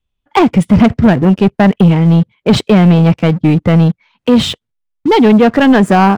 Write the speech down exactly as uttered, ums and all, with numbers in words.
elkezdenek tulajdonképpen élni, és élményeket gyűjteni. És nagyon gyakran az a